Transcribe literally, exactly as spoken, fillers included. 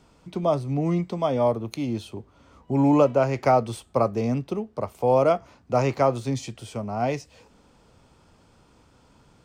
muito, mas muito maior do que isso. O Lula dá recados para dentro, para fora, dá recados institucionais,